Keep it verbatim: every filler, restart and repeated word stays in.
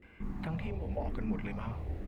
ทั้งที่ผมบอกกันหมดเลยมั้ง